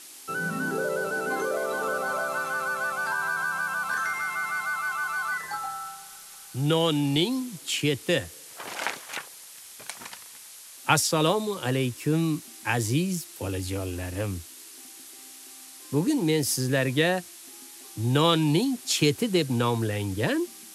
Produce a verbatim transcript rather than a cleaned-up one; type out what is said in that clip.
Nonning cheti. Assalomu alaykum aziz bolajonlarim. Bugun men sizlarga nonning cheti deb nomlangan